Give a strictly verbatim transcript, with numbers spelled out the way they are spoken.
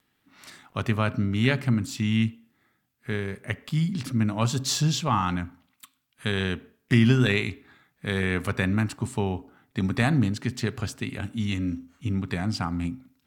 Og det var et mere, kan man sige, øh, agilt, men også tidsvarende øh, billede af, øh, hvordan man skulle få det moderne menneske til at præstere i en, i en moderne sammenhæng.